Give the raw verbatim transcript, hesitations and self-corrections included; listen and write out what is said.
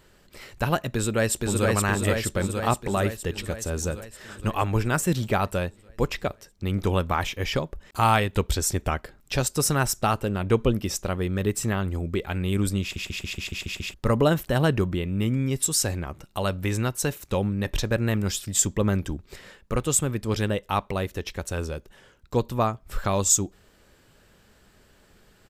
Tahle epizoda je sponzorovaná e-shopem uplife tečka cé zet. No a možná si říkáte, počkat, není tohle váš e-shop? A je to přesně tak. Často se nás ptáte na doplňky stravy, medicinální houby a nejrůznější. Problém v téhle době není něco sehnat, ale vyznat se v tom nepřeberné množství suplementů. Proto jsme vytvořili uplife tečka cé zet. Kotva v chaosu.